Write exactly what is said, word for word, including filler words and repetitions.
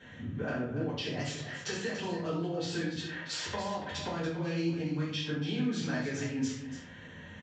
Uh, war chest to settle a lawsuit sparked by the way in which the news magazines